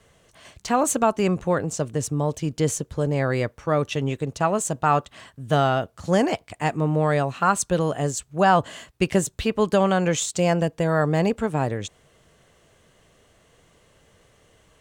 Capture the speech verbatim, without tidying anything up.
Tell us about the importance of this multidisciplinary approach, and you can tell us about the clinic at Memorial Hospital as well, because people don't understand that there are many providers.